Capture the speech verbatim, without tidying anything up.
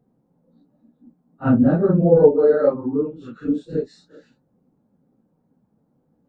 I'm never more aware of a room's acoustics